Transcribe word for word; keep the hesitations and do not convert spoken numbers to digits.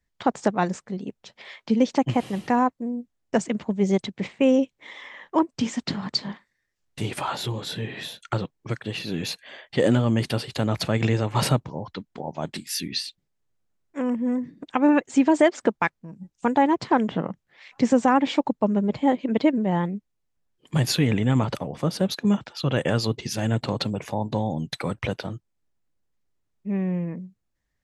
trotzdem alles geliebt. Die Lichterketten im Garten, das improvisierte Buffet und diese Torte. Die war so süß. Also wirklich süß. Ich erinnere mich, dass ich danach zwei Gläser Wasser brauchte. Boah, war die süß. Mhm. Aber sie war selbst gebacken, von deiner Tante. Diese Sahne-Schokobombe mit, Her mit Himbeeren. Meinst du, Jelena macht auch was Selbstgemachtes oder eher so Designertorte mit Fondant und Goldblättern? Hm.